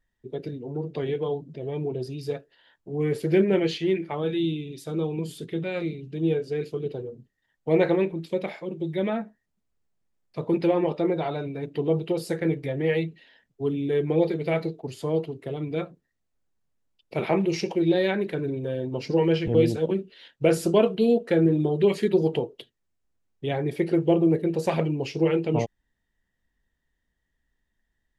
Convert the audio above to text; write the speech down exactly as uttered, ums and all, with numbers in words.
كانت الامور طيبه وتمام ولذيذه، وفضلنا ماشيين حوالي سنه ونص كده، الدنيا زي الفل تمام. وانا كمان كنت فاتح قرب الجامعه، فكنت بقى معتمد على الطلاب بتوع السكن الجامعي والمناطق بتاعه الكورسات والكلام ده. فالحمد والشكر لله يعني كان المشروع ماشي كويس جميل. قوي. بس برضو كان الموضوع فيه ضغوطات، يعني فكره برضو انك انت صاحب المشروع، انت مش اه